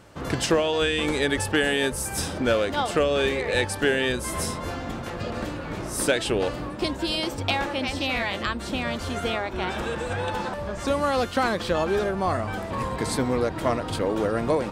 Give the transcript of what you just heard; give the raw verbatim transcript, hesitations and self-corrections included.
Controlling, inexperienced, no, wait, no, controlling, experienced, sexual. Confused, Erica and Sharon. I'm Sharon, she's Erica. Consumer Electronics Show, I'll be there tomorrow. Consumer Electronics Show, where I'm going.